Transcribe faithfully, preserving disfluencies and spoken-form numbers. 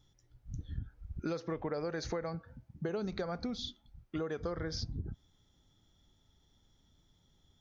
Los procuradores fueron Verónica Mathús, Gloria Torres.